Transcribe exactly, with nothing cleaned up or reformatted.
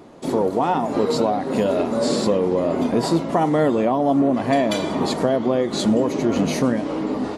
For a while, it looks like. Uh, so uh, this is primarily all I'm going to have is crab legs, some oysters, and shrimp.